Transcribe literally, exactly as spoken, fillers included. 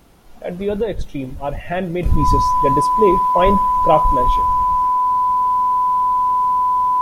At the other extreme are handmade pieces that display fine craftsmanship.